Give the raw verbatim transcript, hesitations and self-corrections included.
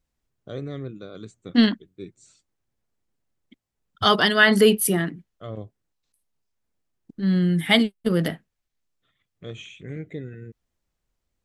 تعالي نعمل آه، لستة امم بالديتس. اه، بانواع الديتس يعني. اه. امم حلو ده. ماشي، ممكن